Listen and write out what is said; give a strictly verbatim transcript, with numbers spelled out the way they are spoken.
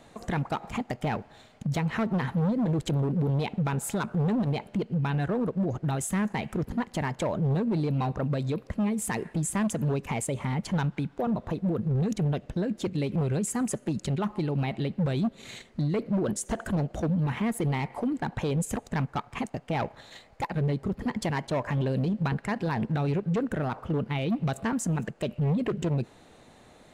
ត្រាំកក់ខេត្តតាកែវយ៉ាងហោចណាស់មានមនុស្សចំនួនbốnនាក់បានស្លាប់និងម្នាក់ទៀតបានរងរបួសដោយសារតែគ្រោះថ្នាក់ចរាចរណ៍នៅវេលាម៉ោងeightយប់ថ្ងៃសៅរ៍ទីthirty-oneខែសីហាឆ្នាំtwo thousand twenty-fourនៅចំណុចផ្លូវជាតិលេខone thirty-twoចន្លោះគីឡូម៉ែត្រលេខthreeលេខfourស្ថិតក្នុងភូមិមហាសេនាឃុំតាផេនស្រុកត្រាំកក់ខេត្តតាកែវករណីគ្រោះថ្នាក់ចរាចរណ៍ខាងលើនេះបានកើតឡើងដោយរថយន្តក្រឡាប់ខ្លួនឯងបើតាមសមត្ថកិច្ចមានរថយន្ត